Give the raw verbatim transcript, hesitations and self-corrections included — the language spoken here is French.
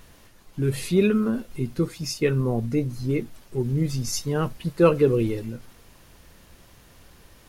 Le film est officiellement dédié au musicien Peter Gabriel.